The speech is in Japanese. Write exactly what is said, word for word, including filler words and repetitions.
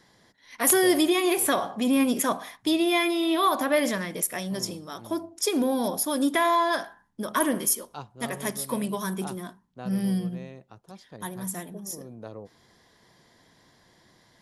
あ、そう、ビリヤニです。そう。ビリヤニ。そう。ビリヤニを食べるじゃないですか、インうん、ド人は。こうん。っちも、そう似たのあるんですよ。あ、なるなんか炊き込みほどね。ご飯的あ、な。うなるほどん。ね。あ、確かにあります、あり炊き込ます。むんだろう。